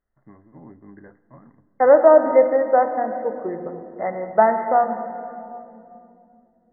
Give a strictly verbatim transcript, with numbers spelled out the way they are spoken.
Uygun bilet var mı? Karadağ biletleri zaten çok uygun. Yani ben şu an